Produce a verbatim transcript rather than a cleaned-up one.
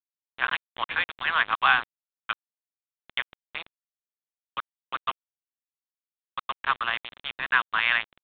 อยากให้หมอช่วยดูให้หน่อยครับว่าควรต้องทำอะไรมีทีมแนะนำไหมอะไร